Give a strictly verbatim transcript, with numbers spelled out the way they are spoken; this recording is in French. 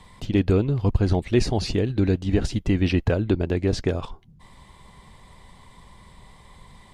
Les cotylédones représentent l'essentiel de la diversité végétale de Madagascar.